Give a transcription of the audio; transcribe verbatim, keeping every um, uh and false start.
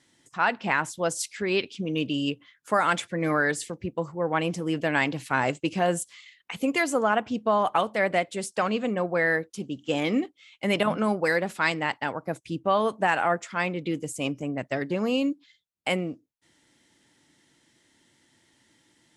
podcast was to create a community for entrepreneurs, for people who are wanting to leave their nine to five, because I think there's a lot of people out there that just don't even know where to begin, and they don't know where to find that network of people that are trying to do the same thing that they're doing. And